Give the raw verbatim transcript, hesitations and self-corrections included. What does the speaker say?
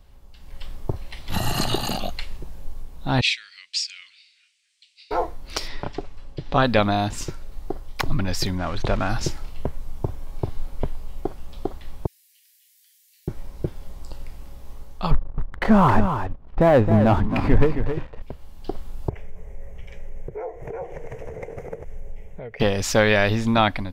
I sure hope so. Bye, dumbass. I'm gonna assume that was dumbass. Oh, God. God. That is that not, is not good. good. Okay, so yeah, he's not gonna